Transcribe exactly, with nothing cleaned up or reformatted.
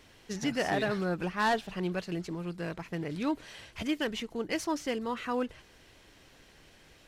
جديد ارام بالحاج، فرحانين برشا اللي انت موجوده بحثنا اليوم. حديثنا باش يكون اسونسيلمون حول